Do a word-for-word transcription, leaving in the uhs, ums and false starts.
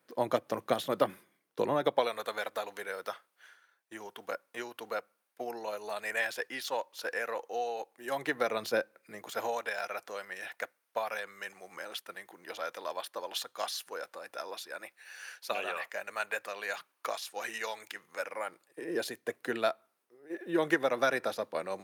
on katsonut kans noita, tuolla on aika paljon noita vertailuvideoita YouTube, YouTube-pulloillaan, niin eihän se iso se ero ole. Jonkin verran se, niin kuin se H D R toimii ehkä paremmin mun mielestä, niin kuin jos ajatellaan vastaavallassa kasvoja tai tällaisia, niin saadaan no ehkä enemmän detaljia kasvoihin jonkin verran. Ja sitten kyllä jonkin verran väritasapaino on